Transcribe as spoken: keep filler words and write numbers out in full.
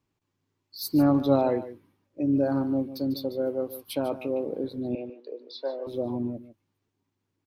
Snelldijk in the Hamilton suburb of Chartwell is named in Snell's honour.